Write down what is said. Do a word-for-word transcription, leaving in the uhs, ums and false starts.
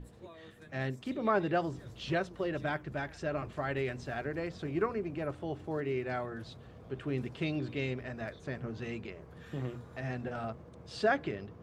And keep in mind, the Devils just played a back-to-back set on Friday and Saturday, so you don't even get a full forty-eight hours between the Kings game and that San Jose game. Mm-hmm. And uh, second,